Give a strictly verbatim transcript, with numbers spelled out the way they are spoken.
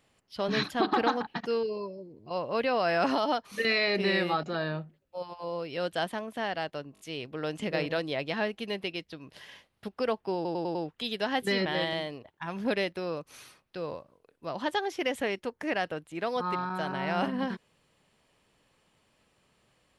저는 참 그런 것도 어, 어려워요. 네, 네, 그, 맞아요. 어, 여자 상사라든지, 물론 제가 네, 이런 이야기 하기는 되게 좀 부끄럽고 웃기기도 네, 네. 하지만, 아무래도 또, 뭐 화장실에서의 토크라든지 이런 것들 아, 있잖아요.